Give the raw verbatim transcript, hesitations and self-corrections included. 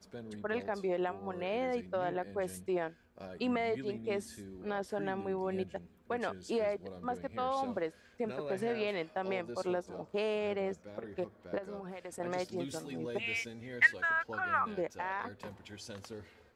por el cambio de la moneda y toda la cuestión. Y Medellín, que es una zona muy bonita. Bueno, y hay, más que todo hombres, siento que se vienen también por las mujeres, porque las mujeres en Medellín son muy bellas. En toda Colombia.